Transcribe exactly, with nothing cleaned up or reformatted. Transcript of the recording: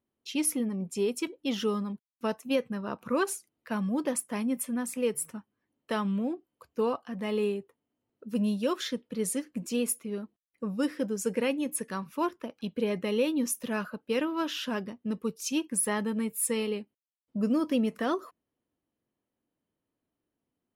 численным детям и женам в ответ на вопрос, кому достанется наследство. Тому, кто одолеет. В нее вшит призыв к действию, выходу за границы комфорта и преодолению страха первого шага на пути к заданной цели. Гнутый металл